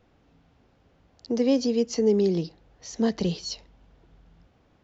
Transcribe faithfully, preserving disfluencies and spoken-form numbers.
две девицы на мели смотреть